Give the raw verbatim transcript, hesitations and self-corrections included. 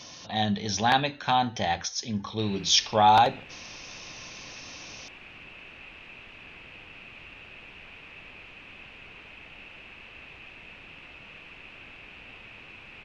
and Islamic contexts include scribe,